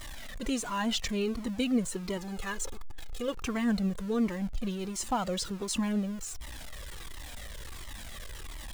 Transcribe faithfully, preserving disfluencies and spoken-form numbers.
With his eyes trained to the bigness of Devlen Castle, he looked around him with wonder and pity at his father's humble surroundings.